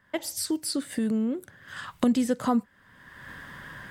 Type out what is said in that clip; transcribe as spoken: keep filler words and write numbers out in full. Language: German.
selbst zuzufügen und diese kom